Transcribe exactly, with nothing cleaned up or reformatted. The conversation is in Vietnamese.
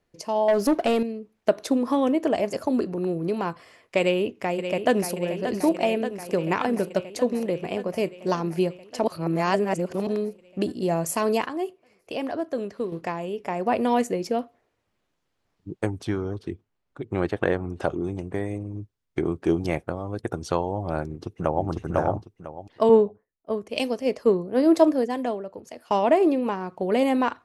Cho giúp em tập trung hơn ấy, tức là em sẽ không bị buồn ngủ, nhưng mà cái đấy cái cái tần số đấy lại giúp em kiểu não em được tập trung để mà em có thể làm việc trong nếu không bị uh, sao nhãng ấy. Thì em đã bao từng thử cái cái white noise đấy chưa? Em chưa á chị, nhưng mà chắc là em thử những cái kiểu kiểu nhạc đó với cái tần số mà giúp đầu óc mình tỉnh táo. Ừ, ừ thì em có thể thử. Nói chung trong thời gian đầu là cũng sẽ khó đấy, nhưng mà cố lên em ạ.